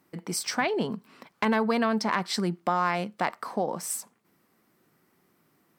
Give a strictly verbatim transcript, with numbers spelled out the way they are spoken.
this training, and I went on to actually buy that course.